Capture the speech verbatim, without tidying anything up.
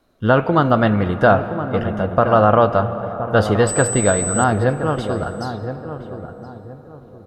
L'alt comandament militar, irritat per la derrota, decideix castigar i donar exemple als soldats.